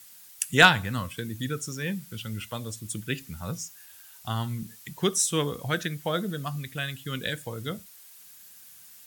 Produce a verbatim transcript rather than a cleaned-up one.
Ja, genau. Schön, dich wiederzusehen. Ich bin schon gespannt, was du zu berichten hast. Ähm, kurz zur heutigen Folge. Wir machen eine kleine Q und A-Folge.